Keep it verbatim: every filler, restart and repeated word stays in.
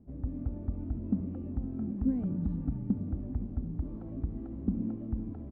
Bridge.